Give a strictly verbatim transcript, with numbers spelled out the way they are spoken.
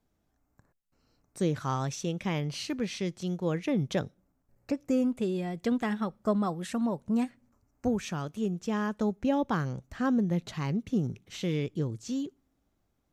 最好先看是不是经过认证。Trước tiên thì chúng ta học câu mẫu số một nhé. 不少店家都标榜他们的产品是有机。